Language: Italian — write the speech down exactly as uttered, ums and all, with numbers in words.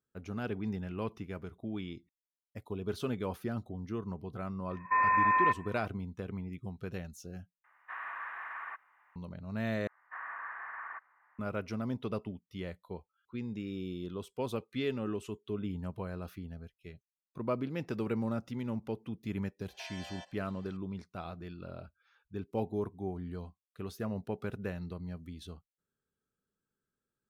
ragionare quindi nell'ottica per cui, ecco, le persone che ho a fianco un giorno potranno al- addirittura superarmi in termini di competenze, secondo me non è un ragionamento da tutti, ecco. Quindi lo sposo appieno e lo sottolineo poi alla fine, perché probabilmente dovremmo un attimino un po' tutti rimetterci sul piano dell'umiltà, del, del poco orgoglio, che lo stiamo un po' perdendo a mio avviso.